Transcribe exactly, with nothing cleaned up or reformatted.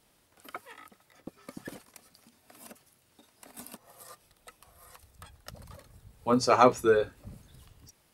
Once I have the